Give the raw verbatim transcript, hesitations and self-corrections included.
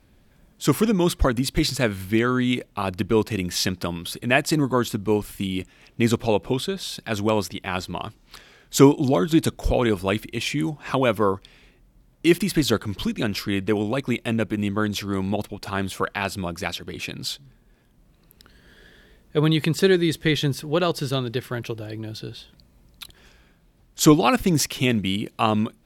So for the most part, these patients have very uh, debilitating symptoms, and that's in regards to both the nasal polyposis as well as the asthma. So largely it's a quality of life issue. However, if these patients are completely untreated, they will likely end up in the emergency room multiple times for asthma exacerbations. And when you consider these patients, what else is on the differential diagnosis? So a lot of things can be. Um,